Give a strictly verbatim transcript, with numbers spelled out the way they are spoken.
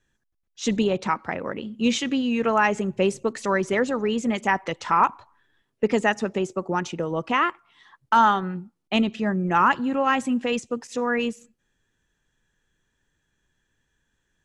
should be a top priority. You should be utilizing Facebook stories. There's a reason it's at the top, because that's what Facebook wants you to look at. Um, and if you're not utilizing Facebook stories,